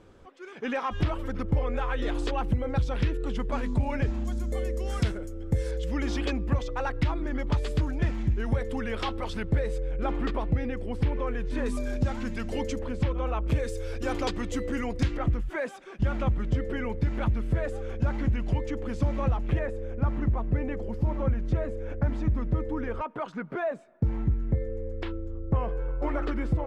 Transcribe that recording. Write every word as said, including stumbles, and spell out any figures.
Et les rappeurs fait deux pas en arrière. Sur la vie de ma mère j'arrive que je veux pas rigoler. Je voulais gérer une blanche à la cam mais mes bras sous le nez. Et ouais tous les rappeurs je les baisse. La plupart de mes négros sont dans les jazz. Y'a que des gros culs présents dans la pièce. Y'a de la beuh du pilon, des paires de fesses. Y'a de la beuh du pilon, des paires de fesses. Y'a que des gros culs présents dans la pièce. La plupart de mes négros sont dans les jazz. M G deux deux tous les rappeurs je les baise. hein, On a que des cent